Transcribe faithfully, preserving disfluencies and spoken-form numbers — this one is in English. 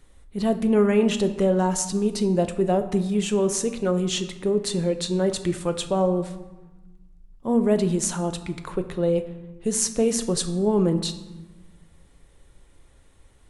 It had been arranged at their last meeting that without the usual signal he should go to her tonight before twelve. Already his heart beat quickly, his face was warm and